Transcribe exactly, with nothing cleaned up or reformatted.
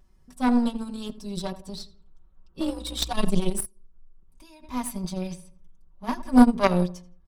Kaptan memnuniyet duyacaktır. İyi uçuşlar dileriz. Dear passengers, welcome on board.